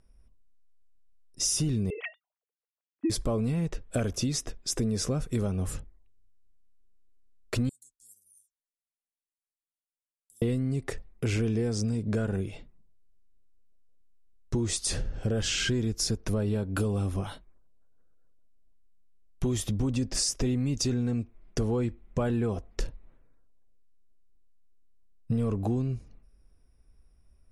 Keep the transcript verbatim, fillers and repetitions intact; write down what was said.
Сильные. Исполняет артист Станислав Иванов. Книга первая. Пленник Железной горы. Пусть расширится твоя голова. Пусть будет стремительным твой полет. Нюргун